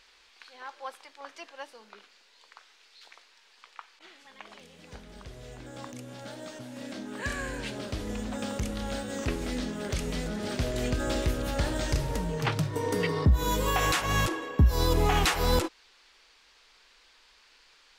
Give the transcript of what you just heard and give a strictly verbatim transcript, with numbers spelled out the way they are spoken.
यहाँ पहुँचते पहुँचते पूरा सो गई।